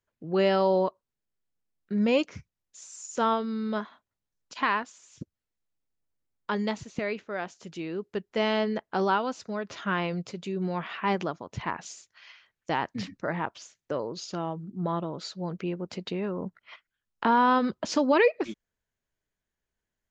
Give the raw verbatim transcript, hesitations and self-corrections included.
will make some tasks unnecessary for us to do, but then allow us more time to do more high-level tasks that mm-hmm. perhaps those um, models won't be able to do. Um, so what are your